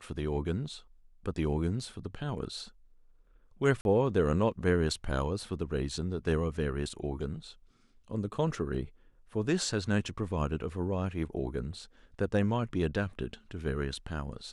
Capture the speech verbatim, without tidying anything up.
for the organs, but the organs for the powers. Wherefore there are not various powers for the reason that there are various organs. On the contrary, for this has nature provided a variety of organs, that they might be adapted to various powers.